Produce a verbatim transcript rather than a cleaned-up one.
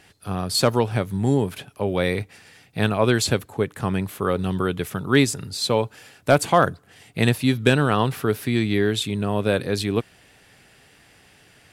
Uh, several have moved away, and others have quit coming for a number of different reasons. So that's hard. And if you've been around for a few years, you know that as you look